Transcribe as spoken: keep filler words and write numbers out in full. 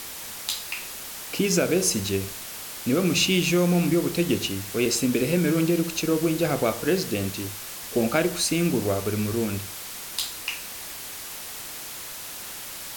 Kizza Besigye niwe mushaija omwe omu by'obutegyeki oyetsimbireho emirundi erikukira obwingi aha bwa purezidenti kwonka arikusingurwa buri murundi.